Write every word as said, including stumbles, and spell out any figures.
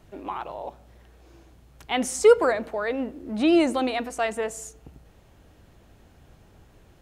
model. And super important, geez, let me emphasize this,